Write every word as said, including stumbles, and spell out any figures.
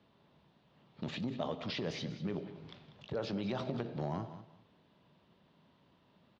On finit par toucher la cible. Mais bon, là je m'égare complètement. Hein.